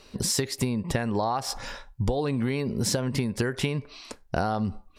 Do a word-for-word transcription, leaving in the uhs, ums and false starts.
sixteen ten loss. Bowling Green, seventeen thirteen. Um,